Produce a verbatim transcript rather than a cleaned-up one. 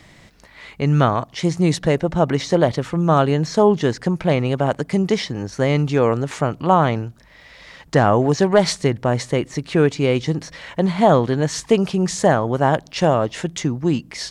In March, his newspaper published a letter from Malian soldiers complaining about the conditions they endure on the front line. Dao was arrested by state security agents and held in a stinking cell without charge for two weeks.